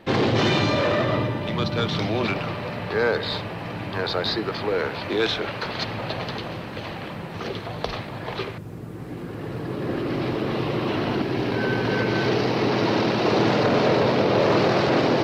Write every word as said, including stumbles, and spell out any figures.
He must have some wounded. Yes. Yes, I see the flares. Yes, sir.